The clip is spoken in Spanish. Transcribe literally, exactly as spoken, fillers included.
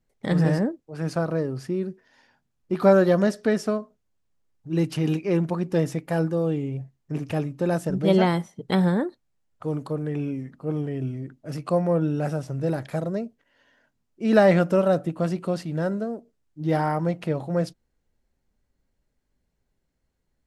Puse eso, Ajá. puse eso a reducir. Y cuando ya me espeso, le eché el- eh, un poquito de ese caldo, de, el caldito de la De cerveza, las, ajá. con, con el, con el, así como la sazón de la carne. Y la dejé otro ratico así cocinando. Ya me quedó como